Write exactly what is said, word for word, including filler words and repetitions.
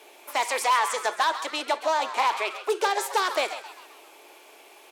Professor's ass is about to be deployed, Patrick. We gotta stop it!